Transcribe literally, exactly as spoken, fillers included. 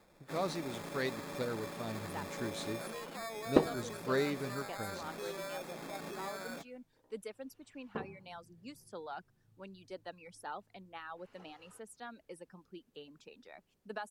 Because he was afraid that Claire would find him intrusive, Milt was brave in her presence. The difference between how your nails used to look when you did them yourself and now with the Mani system is a complete game changer. The best